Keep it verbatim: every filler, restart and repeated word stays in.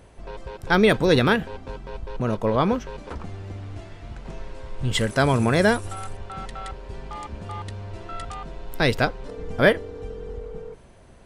Ah, mira, puedo llamar. Bueno, colgamos. Insertamos moneda. Ahí está. A ver.